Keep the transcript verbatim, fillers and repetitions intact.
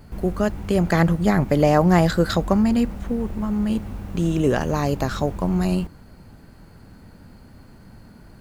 กูก็เตรียมการทุกอย่างไปแล้วไงคือเขาก็ไม่ได้พูดว่าไม่ดีหรืออะไรแต่เขาก็ไม่